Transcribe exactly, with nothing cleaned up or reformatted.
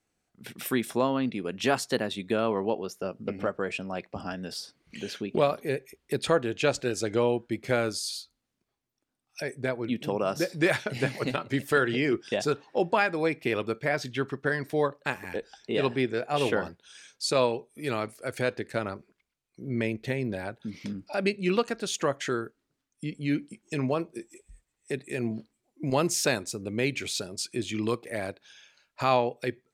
free flowing? Do you adjust it as you go, or what was the, the mm-hmm. preparation like behind this this weekend? Well, it, it's hard to adjust it as I go because I, that would you told us th- th- that would not be fair to you. yeah. So, oh, by the way, Caleb, the passage you're preparing for, uh-uh, it, yeah. it'll be the other sure. one. So, you know, I've I've had to kind of maintain that. Mm-hmm. I mean, you look at the structure. You, you in one it in one sense, in the major sense, is you look at how a